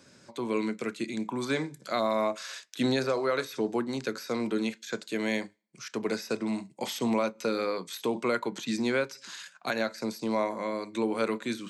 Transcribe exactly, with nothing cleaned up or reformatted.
to velmi proti inkluzi a tím mě zaujali Svobodní, tak jsem do nich před těmi, už to bude sedm osm let, vstoupil jako příznivec a nějak jsem s nima dlouhé roky